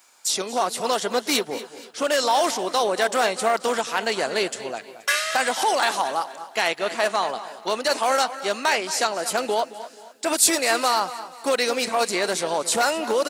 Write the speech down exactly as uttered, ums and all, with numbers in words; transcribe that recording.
情况穷到什么地步？说那老鼠到我家转一圈都是含着眼泪出来。但是后来好了，改革开放了，我们家桃呢也迈向了全国。这不去年嘛，过这个蜜桃节的时候，全国的